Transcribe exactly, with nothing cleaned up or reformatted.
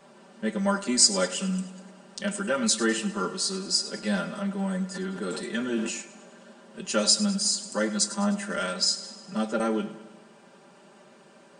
make a marquee selection, and for demonstration purposes, again, I'm going to go to Image, Adjustments, Brightness, Contrast. Not that I would